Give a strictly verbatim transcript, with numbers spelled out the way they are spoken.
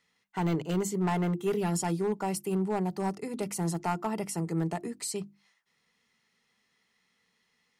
Hänen ensimmäinen kirjansa julkaistiin vuonna tuhatyhdeksänsataakahdeksankymmentäyksi.